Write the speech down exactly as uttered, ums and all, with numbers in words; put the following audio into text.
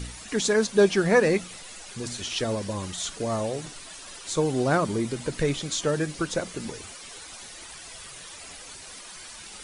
Doctor says, does your head ache? Missus Shallowbaum squalled, so loudly that the patient started perceptibly.